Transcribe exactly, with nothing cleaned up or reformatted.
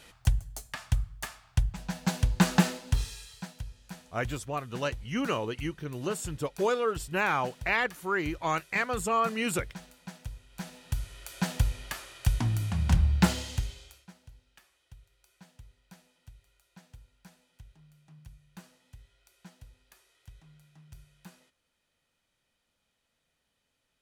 I just wanted to let you know that you can listen to Oilers Now ad-free on Amazon Music.